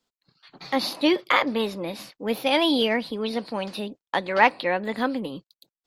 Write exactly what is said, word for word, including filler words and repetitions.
Astute at business, within a year he was appointed a director of the company.